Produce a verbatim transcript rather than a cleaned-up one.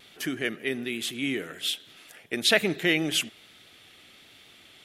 to him in these years. In Second Kings